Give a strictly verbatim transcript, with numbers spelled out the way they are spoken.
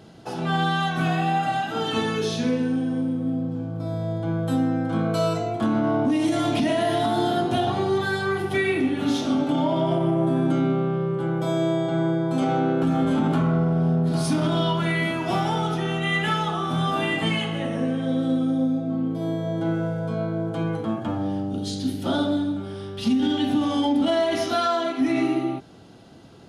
Beautiful place like this.